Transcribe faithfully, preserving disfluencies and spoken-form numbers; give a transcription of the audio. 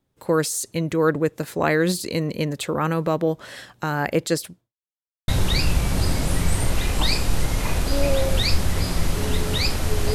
of course, endured with the Flyers in, in the Toronto bubble. Uh, it just...